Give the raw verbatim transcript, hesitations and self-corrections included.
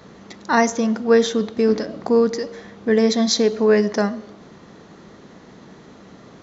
I think we should build good relationship with them.